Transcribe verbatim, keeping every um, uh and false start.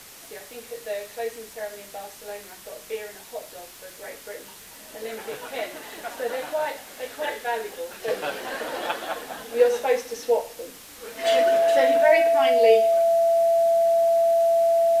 See, I think at the closing ceremony in Barcelona, I got a beer and a hot dog for a Great Britain Olympic pin. So they're quite they're quite valuable. So you're supposed to swap them. So he very kindly